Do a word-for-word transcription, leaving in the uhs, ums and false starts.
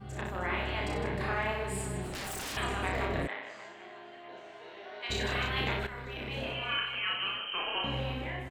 a variety of different kinds, some of our different. And to highlight appropriate behavior.